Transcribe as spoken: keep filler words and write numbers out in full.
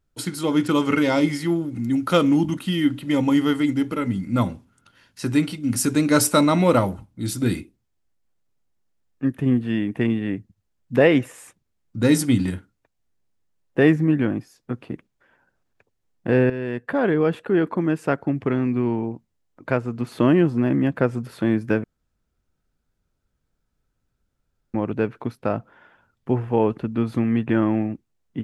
novecentos e noventa e nove reais e um, e um canudo que, que minha mãe vai vender pra mim. Não. Você tem que, você tem que gastar na moral, isso daí. Entendi, entendi. Dez, Dez milha. dez milhões. Ok. É, cara, eu acho que eu ia começar comprando a Casa dos Sonhos, né? Minha Casa dos Sonhos deve, moro, deve custar por volta dos um milhão